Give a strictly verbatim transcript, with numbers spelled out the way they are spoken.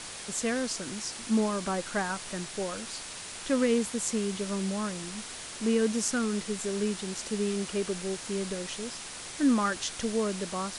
the Saracens, more by craft than force, to raise the siege of Amorium, Leo disowned his allegiance to the incapable Theodosius and marched toward the Bosphorus.